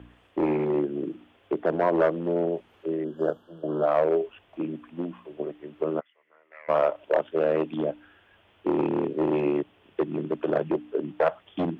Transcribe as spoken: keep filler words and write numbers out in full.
Eh, estamos hablando eh, de acumulados que incluso, por ejemplo, en la zona de la base aérea eh, de Teniente Pelayo, el Tapquín,